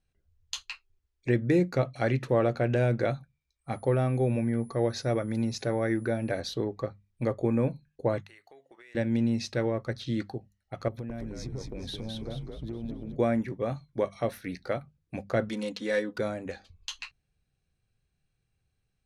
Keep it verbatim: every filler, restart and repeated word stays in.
Rebecca alitwala Kadaga akola ng'omumyuka wa Ssaabaminisita wa Uganda asooka, nga kuno kw'ateekwa okubeera Minisita w'akakiiko akavunaanyizibwa ku nsonga z'omu bugwanjuba bwa Africa mu Kabinenti ya Uganda.